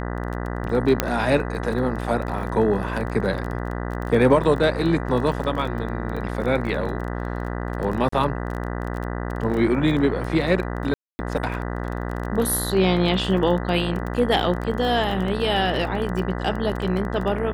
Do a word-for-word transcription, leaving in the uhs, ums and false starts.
ده بيبقى عرق تقريبا فرقع جوه حاجه كده يعني يعني برضه ده قله نظافه طبعا من الفرارجي او او المطعم. هم بيقولوا لي ان بيبقى فيه عرق لازم يتسحب. بص يعني عشان نبقى واقعيين كده او كده، هي عادي بتقابلك ان انت بره